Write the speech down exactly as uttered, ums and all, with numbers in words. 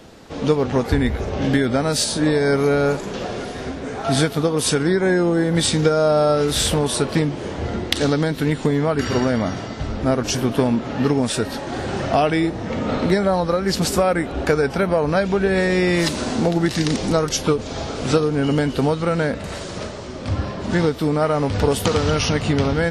Dobar protivnik bio danas jer izuzetno dobro serviraju i mislim da smo sa tim elementom njihovim imali problema, naročito u tom drugom setu. Ali generalno odradili smo stvari kada je trebalo najbolje i mogu biti naročito zadovoljni elementom odbrane. Bilo je tu naravno prostora za još nekim elementima.